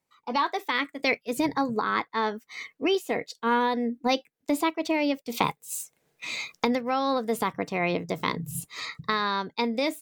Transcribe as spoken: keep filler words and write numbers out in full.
about the fact that there isn't a lot of research on, like, the Secretary of Defense and the role of the Secretary of Defense. Um, and this